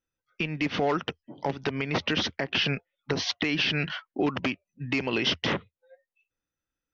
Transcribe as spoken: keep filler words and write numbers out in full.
In default of the minister's action, the station would be demolished.